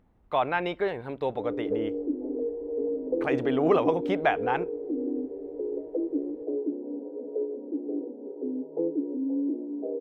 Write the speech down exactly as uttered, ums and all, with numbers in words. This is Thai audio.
ก่อนหน้านี้ก็ยังทำตัวปกติดีใครจะไปรู้หรอว่าเขาคิดแบบนั้น